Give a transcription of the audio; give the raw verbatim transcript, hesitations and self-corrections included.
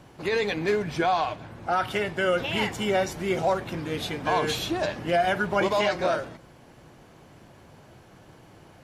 Getting a new job. I can't do it. Can't. P T S D, heart condition, dude. Oh, shit. Yeah, everybody can't like work.